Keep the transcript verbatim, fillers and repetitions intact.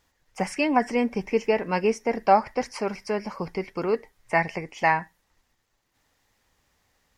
Засгийн газрын тэтгэлгээр магистр, докторт суралцуулах хөтөлбөрүүд зарлагдлаа.